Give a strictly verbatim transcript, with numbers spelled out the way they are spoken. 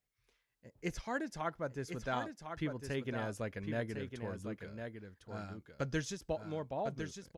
It's hard to talk about this it's without talk people about this taking without it as like a negative towards like a negative toward uh, Luka. But there's just ball, uh, more ball. But there's just